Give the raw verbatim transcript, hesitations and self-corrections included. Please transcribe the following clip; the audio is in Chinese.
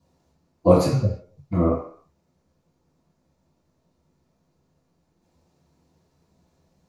哦，真的，嗯。